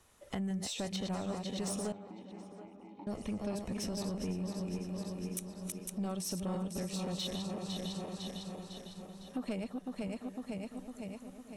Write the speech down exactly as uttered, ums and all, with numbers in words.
and then stretch it out just a little. I don't think those pixels will be noticeable if they're stretched out. Okay, okay, okay, okay, okay.